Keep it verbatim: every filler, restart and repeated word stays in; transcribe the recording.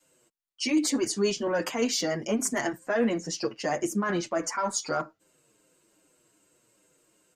Due to its regional location, internet and phone infrastructure is managed by Telstra.